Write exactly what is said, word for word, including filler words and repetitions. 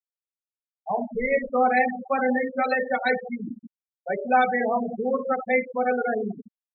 हम बेर तो रैंक पर नहीं चले चाहे छी, पिछला बेर हम जोर से खसि पड़ल रही।